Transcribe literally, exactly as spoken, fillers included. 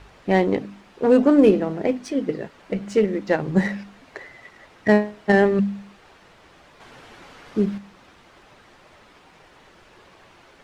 Yani uygun değil ona. Etçil biri. Etçil bir canlı. Emm, hı.